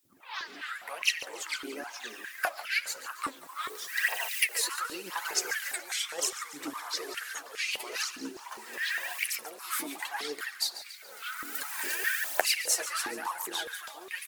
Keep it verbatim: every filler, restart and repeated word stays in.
Deutsche Tausendjäger abgeschossen hat. Executing hat es nicht die Prozent verschießen. Es braucht viel kleine Grenzen. Bis jetzt hat es eine Auflage von